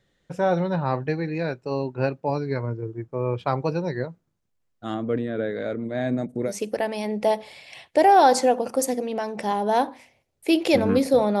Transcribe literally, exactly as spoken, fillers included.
वैसे आज मैंने हाफ डे भी लिया है तो घर पहुंच गया मैं जल्दी, तो शाम को चले क्या? हाँ बढ़िया रहेगा यार, मैं ना पूरा Sicuramente, però c'era qualcosa che mi mancava. Finché non Mhm. mi sono